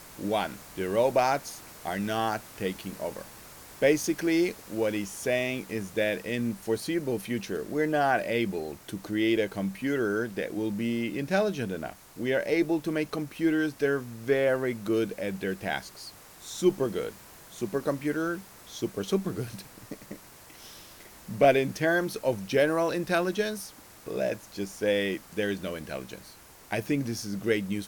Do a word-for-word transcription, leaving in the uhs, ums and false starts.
One, the robots are not taking over. Basically, what he's saying is that in foreseeable future, we're not able to create a computer that will be intelligent enough. We are able to make computers that are very good at their tasks. Super good. Supercomputer, super, super good. But in terms of general intelligence, let's just say there is no intelligence. I think this is great news